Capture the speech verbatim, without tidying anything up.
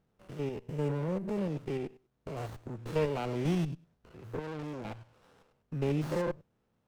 de, del momento en el que la escuché, la leí, toda la vida, me hizo